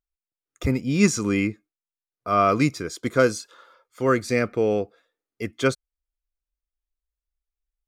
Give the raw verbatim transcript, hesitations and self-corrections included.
can easily uh, lead to this because, for example, it just